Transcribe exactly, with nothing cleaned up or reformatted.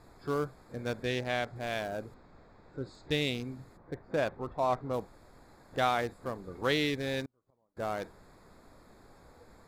and that they have had sustained success. We're talking about guys from the Ravens, guys